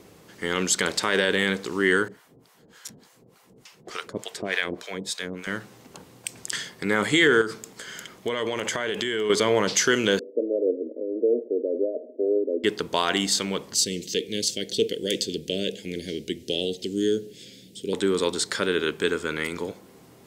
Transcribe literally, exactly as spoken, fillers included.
And I'm just going to tie that in at the rear. Put a couple tie down points down there. And now here, what I want to try to do is I want to trim this somewhat of an angle, so as I wrap forward, I get the body somewhat the same thickness. If I clip it right to the butt, I'm going to have a big ball at the rear. So what I'll do is I'll just cut it at a bit of an angle.